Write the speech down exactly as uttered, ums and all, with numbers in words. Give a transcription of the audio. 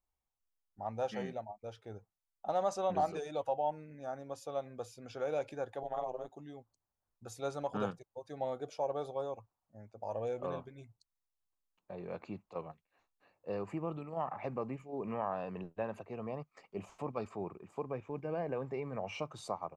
ما عندهاش امم. عيله، ما عندهاش كده. انا مثلا عندي بالظبط. عيله طبعا، يعني مثلا بس مش العيله اكيد هيركبوا معايا العربيه كل يوم، بس لازم اخد امم. احتياطاتي وما اجيبش عربيه صغيره، يعني تبقى عربيه بين اه. البنين. ايوه اكيد طبعا. آه، وفي برضو نوع احب اضيفه، نوع من اللي انا فاكرهم يعني، الفور باي فور. الفور باي فور ده بقى لو انت ايه من عشاق الصحراء،